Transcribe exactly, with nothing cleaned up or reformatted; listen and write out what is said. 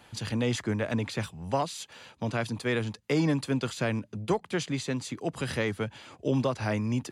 zijn geneeskunde. En ik zeg was, want hij heeft in tweeduizend eenentwintig zijn dokterslicentie opgegeven omdat hij niet